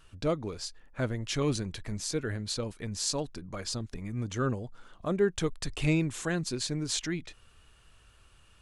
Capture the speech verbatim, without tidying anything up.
Douglas, having chosen to consider himself insulted by something in the journal, undertook to cane Francis in the street.